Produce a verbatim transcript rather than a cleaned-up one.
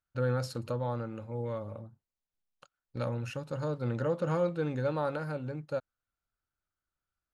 ده بيمثل طبعا ان هو، لا هو مش راوتر هاردنج. راوتر هاردنج ده معناها اللي انت